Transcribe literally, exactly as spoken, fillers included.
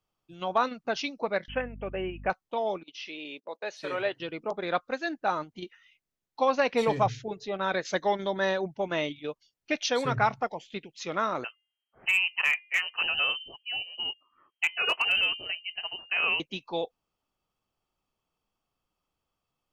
il novantacinque per cento dei cattolici potessero Sì, eleggere i propri rappresentanti, cos'è che lo fa sì, funzionare secondo me un po' meglio? Che c'è una sì. carta costituzionale. Etico